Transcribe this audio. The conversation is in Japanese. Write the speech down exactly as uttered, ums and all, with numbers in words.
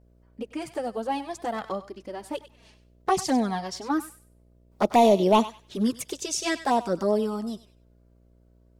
リクエストがございましたらお送りください。パッションを流します。お便りは秘密基地シアターと同様に